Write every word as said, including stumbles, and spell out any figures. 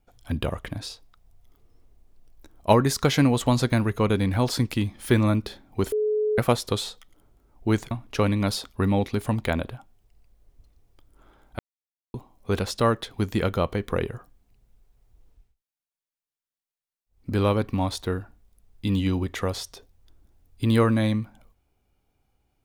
and darkness. Our discussion was once again recorded in Helsinki, Finland, with Efastos, with joining us remotely from Canada. Let us start with the Agape prayer. Beloved Master, in you we trust. In your name